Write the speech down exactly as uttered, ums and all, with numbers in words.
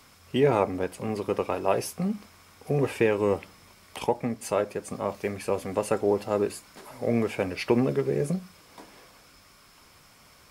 Hier haben wir jetzt unsere drei Leisten. Ungefähre Trockenzeit, jetzt nachdem ich es aus dem Wasser geholt habe, ist ungefähr eine Stunde gewesen.